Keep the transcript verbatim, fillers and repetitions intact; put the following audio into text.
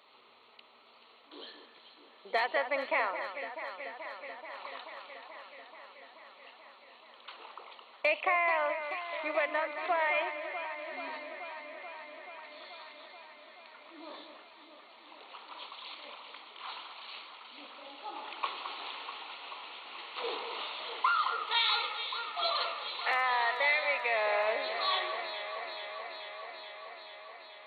That doesn't count. Hey Kyle, you went on twice. Ah, there we go.